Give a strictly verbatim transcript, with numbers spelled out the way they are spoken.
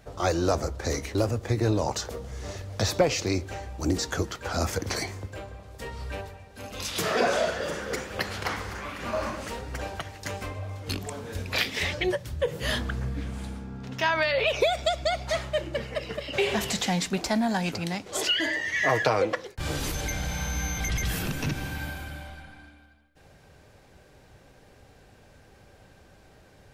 I love a pig. Love a pig a lot. Especially when it's cooked perfectly. Gary! I have to change my tenor lady next. Oh, don't.